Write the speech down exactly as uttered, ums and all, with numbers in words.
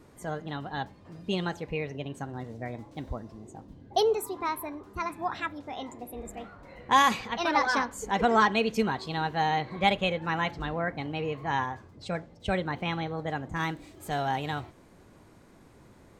So, you know, uh, being amongst your peers and getting something like this is very important to me, so. Industry person, tell us, what have you put into this industry? Uh, I put a, a lot. I put a lot, maybe too much. You know, I've uh, dedicated my life to my work and maybe uh, short, shorted my family a little bit on the time. So, uh, you know,